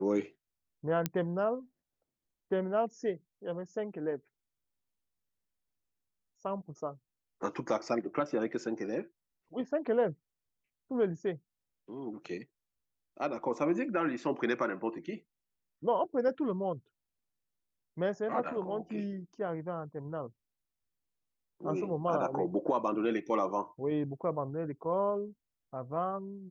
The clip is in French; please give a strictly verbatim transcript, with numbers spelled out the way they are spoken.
Oui. Mais en terminale, terminale C, il y avait cinq élèves. cent pour cent. Dans toute la salle de classe, il n'y avait que cinq élèves? Oui, cinq élèves. Tout le lycée. Mmh, ok. Ah, d'accord. Ça veut dire que dans le lycée, on ne prenait pas n'importe qui? Non, on prenait tout le monde. Mais ce n'est ah, pas tout le monde okay. qui, qui arrivait en terminale. En oui. ce moment-là. Ah, d'accord. Oui. Beaucoup abandonnaient l'école avant. Oui, beaucoup abandonnaient l'école avant.